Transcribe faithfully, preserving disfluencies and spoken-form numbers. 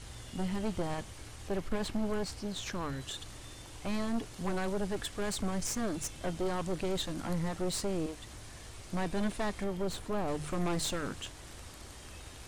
the heavy debt that oppressed me was discharged, and when I would have expressed my sense of the obligation I had received, my benefactor was fled from my search.